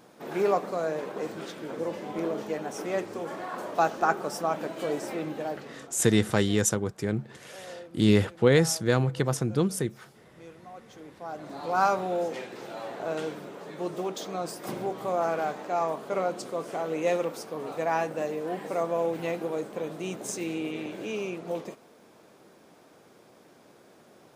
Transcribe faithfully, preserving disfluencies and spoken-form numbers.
bilo koje etničku grupu, bilo gdje na svijetu, pa tako svakako i svim građanima. Sería fallida esa cuestión. Y después veamos qué pasa en Doomsday. Mirnoću i hladnu glavu, budućnost Vukovara kao hrvatskog, ali i evropskog grada je upravo u njegovoj tradiciji i multi